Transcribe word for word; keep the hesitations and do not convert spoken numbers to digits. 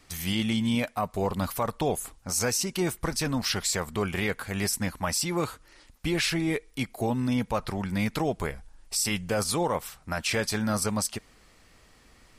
Две линии опорных фортов, засеки в протянувшихся вдоль рек лесных массивах, пешие и конные патрульные тропы, сеть дозоров на тщательно замаскированных